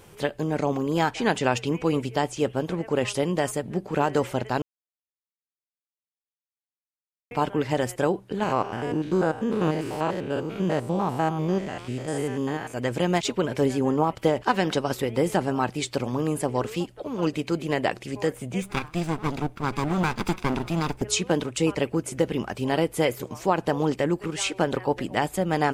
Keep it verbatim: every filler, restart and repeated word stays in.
în România și în același timp o invitație pentru bucureșteni de a se bucura de oferta Parcul Herăstrău la de vreme și până târziu noapte. Avem ceva suedez, avem artiști români, însă vor fi o multitudine de activități distractive pentru toată lumea, atât pentru tineri cât și pentru cei trecuți de prima tinerețe. Sunt foarte multe lucruri și pentru copii de asemenea.